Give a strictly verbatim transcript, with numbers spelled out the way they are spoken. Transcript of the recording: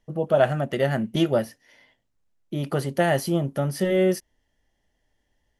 cupo para esas materias antiguas y cositas así. Entonces,